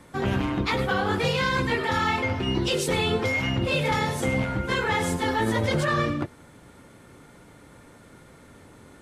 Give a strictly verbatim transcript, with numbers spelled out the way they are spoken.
And follow the other guy. Each thing he does, the rest of us have to try.